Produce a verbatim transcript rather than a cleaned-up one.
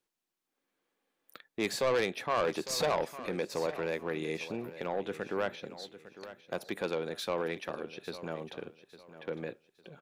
The accelerating charge itself emits electromagnetic radiation in all different directions. That's because an accelerating charge is known to, to emit